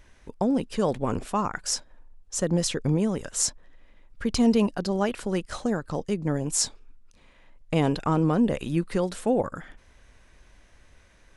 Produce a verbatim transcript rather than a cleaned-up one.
"Only killed one fox," said Mister Emilius, pretending a delightfully clerical ignorance. "And on Monday you killed four."